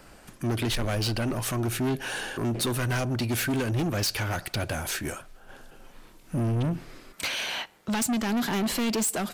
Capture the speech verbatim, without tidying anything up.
möglicherweise dann auch von Gefühl. Und insofern haben die Gefühle einen Hinweischarakter dafür. Mhm. Was mir da noch einfällt, ist auch